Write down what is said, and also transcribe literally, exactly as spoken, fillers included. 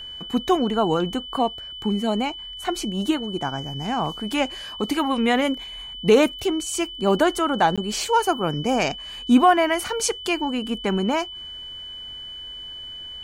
보통 우리가 월드컵 본선에 삼십이 개국이 나가잖아요. 그게 어떻게 보면은 네 팀씩 여덟 조로 나누기 쉬워서 그런데 이번에는 삼십 개국이기 때문에